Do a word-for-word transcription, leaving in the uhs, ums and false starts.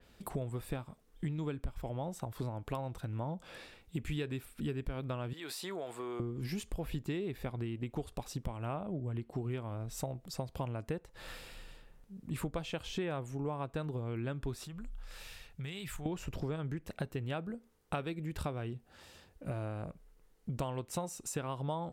où on veut faire une nouvelle performance en faisant un plan d'entraînement. Et puis il y a des, il y a des périodes dans la vie aussi où on veut juste profiter et faire des, des courses par-ci par-là, ou aller courir sans, sans se prendre la tête. Il ne faut pas chercher à vouloir atteindre l'impossible, mais il faut se trouver un but atteignable avec du travail. Euh, dans l'autre sens, c'est rarement